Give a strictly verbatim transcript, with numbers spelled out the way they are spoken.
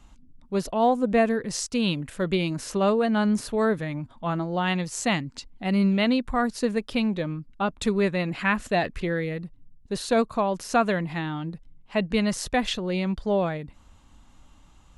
was all the better esteemed for being slow and unswerving on a line of scent, and in many parts of the kingdom, up to within half that period, the so-called southern hound had been especially employed.